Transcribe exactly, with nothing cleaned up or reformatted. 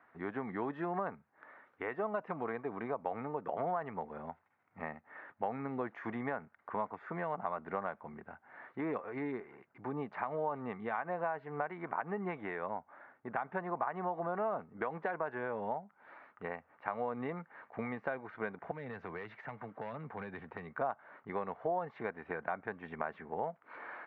요즘, 요즘은 예전 같으면 모르겠는데 우리가 먹는 걸 너무 많이 먹어요. 예. 먹는 걸 줄이면 그만큼 수명은 아마 늘어날 겁니다. 이, 이 분이 장호원님, 이 아내가 하신 말이 이게 맞는 얘기예요. 이 남편이 이거 많이 먹으면은 명 짧아져요. 예. 장호원님, 국민 쌀국수 브랜드 포메인에서 외식 상품권 보내드릴 테니까 이거는 호원 씨가 드세요. 남편 주지 마시고.